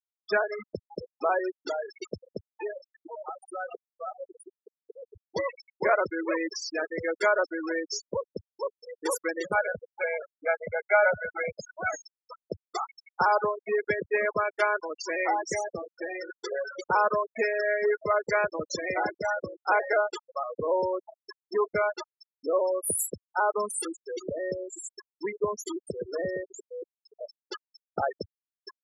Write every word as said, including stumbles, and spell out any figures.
Johnny, life, life. Gotta be rich, yeah, nigga, gotta be rich. It's pretty hard to say, yeah, nigga, gotta be rich. I don't give a damn, I got no change. I don't care if I got no change. I got my road, you got yours. I don't switch the lanes, we don't switch the lanes.